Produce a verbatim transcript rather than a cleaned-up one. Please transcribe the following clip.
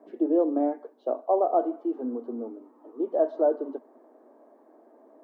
individueel merk zou alle additieven moeten noemen en niet uitsluitend de